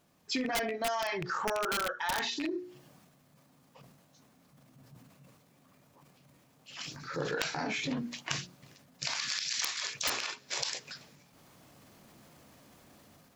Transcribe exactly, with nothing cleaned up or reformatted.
two ninety-nine Carter Ashton. Carter Ashton.